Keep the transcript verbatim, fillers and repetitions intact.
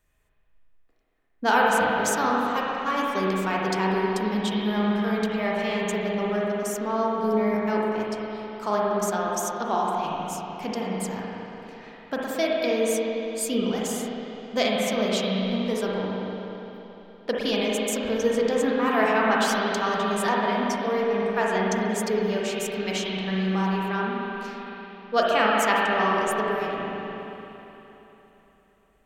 The artisan herself had blithely defied the taboo to mention her own current pair of hands had been the work of a small lunar outfit, calling themselves, of all things, Cadenza. But the fit is seamless, the installation invisible. The pianist supposes it doesn't matter how much somatology is evident or even present in the studio she's commissioned her new body from. What counts, after all, is the brain.